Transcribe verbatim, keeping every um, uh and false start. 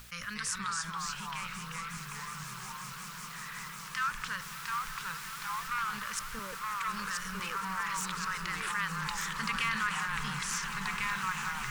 And the smiles he gave me. Darkly, darkly, round a spirit stronger than the unrest of my dead friend. And again I had peace, and again I had